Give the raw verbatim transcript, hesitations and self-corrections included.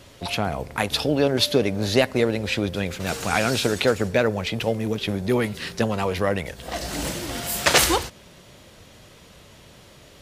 child. I totally understood exactly everything she was doing from that point. I understood her character better when she told me what she was doing than when I was writing it.